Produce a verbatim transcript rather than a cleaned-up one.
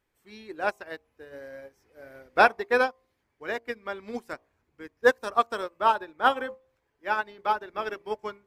في لسعه برد كده ولكن ملموسه، بتكتر اكتر بعد المغرب. يعني بعد المغرب ممكن